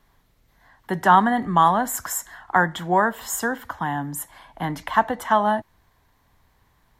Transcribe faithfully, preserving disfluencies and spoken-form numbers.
The dominant mollusks are dwarf surf clams and Capitella